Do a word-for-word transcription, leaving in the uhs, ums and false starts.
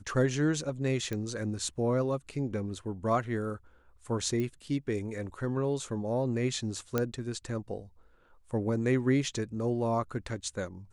Treasures of nations and the spoil of kingdoms were brought here for safekeeping, and criminals from all nations fled to this temple, for when they reached it no law could touch them.